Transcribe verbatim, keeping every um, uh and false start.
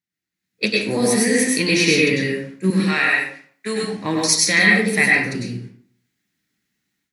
It was his initiative to hire two outstanding faculty.